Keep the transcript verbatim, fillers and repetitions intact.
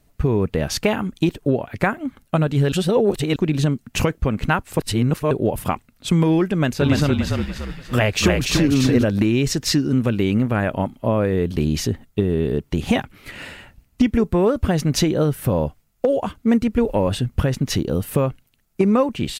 på deres skærm et ord ad gangen, og når de havde så ord til, kunne de ligesom trykke på en knap for at tænde for et ord frem. Så målte man så ligesom reaktionstiden eller læsetiden, hvor længe var jeg om at øh, læse øh, det her. De blev både præsenteret for ord, men de blev også præsenteret for emojis.